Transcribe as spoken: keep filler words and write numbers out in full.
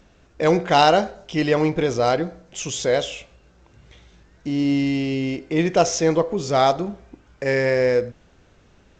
É um cara que ele é um empresário de sucesso e ele está sendo acusado é,